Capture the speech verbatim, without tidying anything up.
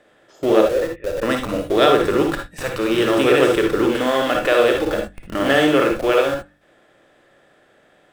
jugadores que la toman como jugable. Toluca. Exacto, y el no Tigres cualquier Toluca. No ha marcado época. No. Nadie lo recuerda